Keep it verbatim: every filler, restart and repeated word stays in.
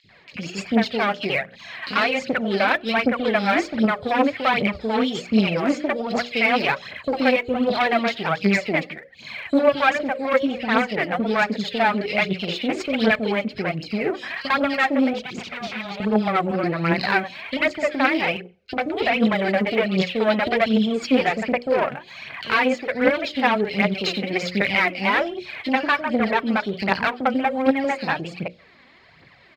Please check here. Ayon sa ulat, may kakulangan sa mga qualified employees ngayon sa buong Australia kung kaya't kumuha naman siya ng center. Pumapasok na forty thousand ang buwan sa Department of Education simula twenty twenty-two hanggang nasa buong mga buwan naman ang nagsasanay pagmula yung manunang determinasyon na panatilihin sila sa sektor. Ayon sa Early Childhood Education Minister Anne Alley, nakakagalak makita ang paglago ng nasabing sektor.